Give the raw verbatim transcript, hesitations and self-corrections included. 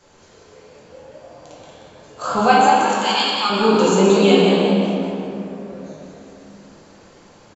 хватит повторять погоду за меня.